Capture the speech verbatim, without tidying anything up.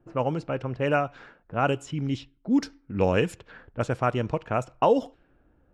Warum es bei Tom Taylor gerade ziemlich gut läuft, das erfahrt ihr im Podcast. Auch